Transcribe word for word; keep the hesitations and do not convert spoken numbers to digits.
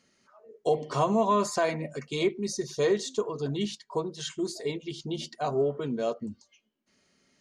Ob Kammerer seine Ergebnisse fälschte oder nicht, konnte schlussendlich nicht erhoben werden.